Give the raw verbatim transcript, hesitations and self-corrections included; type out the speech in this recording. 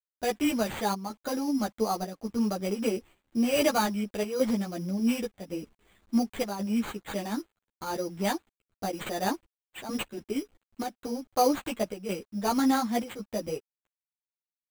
ಪ್ರತಿ ವರ್ಷ ಮಕ್ಕಳು ಮತ್ತು ಅವರ ಕುಟುಂಬಗಳಿಗೆ ನೇರವಾಗಿ ಪ್ರಯೋಜನವನ್ನು ನೀಡುತ್ತದೆ. ಮುಖ್ಯವಾಗಿ ಶಿಕ್ಷಣ, ಆರೋಗ್ಯ, ಪರಿಸರ, ಸಂಸ್ಕೃತಿ ಮತ್ತು ಪೌಷ್ಟಿಕತೆಗೆ ಗಮನ ಹರಿಸುತ್ತದೆ.